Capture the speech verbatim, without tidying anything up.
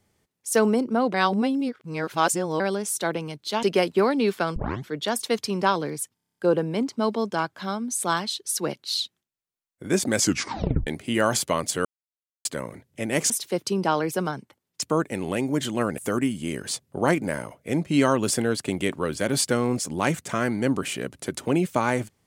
So Mint Mobile may be your fossil list starting at just to get your new phone for just fifteen dollars. Go to mintmobile.com slash switch. This message and P R sponsor Stone, an ex fifteen dollars a month. Expert in language learning thirty years. Right now, N P R listeners can get Rosetta Stone's lifetime membership to twenty-five